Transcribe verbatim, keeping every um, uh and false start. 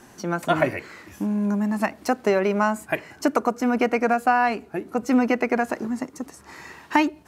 しますね。はいはい。うん、ごめんなさい。ちょっと寄ります。はい、ちょっとこっち向けてください。はい、こっち向けてください。ごめんなさい。ちょっと。はい。